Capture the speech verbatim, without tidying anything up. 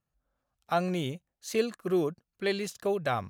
आंनि silk route प्लेलिस्टखौ दाम।